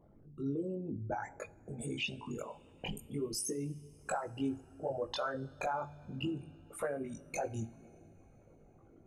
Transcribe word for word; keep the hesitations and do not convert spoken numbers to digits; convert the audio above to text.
Lean back in Haitian Creole. You will say kage one more time. Kage. Finally, kage.